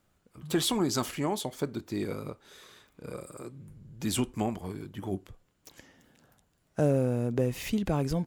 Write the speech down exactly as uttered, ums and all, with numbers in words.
Quelles sont les influences en fait de tes, euh, euh, des autres membres du groupe ? euh, bah, Phil, par exemple,